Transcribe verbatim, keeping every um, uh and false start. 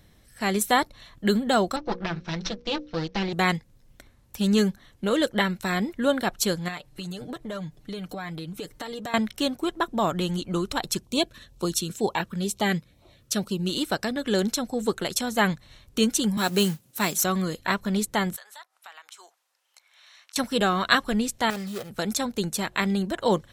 Khalilzad đứng đầu các cuộc đàm phán trực tiếp với Taliban. Thế nhưng, nỗ lực đàm phán luôn gặp trở ngại vì những bất đồng liên quan đến việc Taliban kiên quyết bác bỏ đề nghị đối thoại trực tiếp với chính phủ Afghanistan, trong khi Mỹ và các nước lớn trong khu vực lại cho rằng tiến trình hòa bình phải do người Afghanistan dẫn dắt và làm chủ. Trong khi đó, Afghanistan hiện vẫn trong tình trạng an ninh bất ổn